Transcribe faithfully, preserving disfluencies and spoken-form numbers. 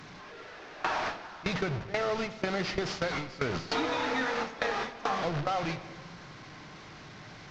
He could barely finish his sentences. A rowdy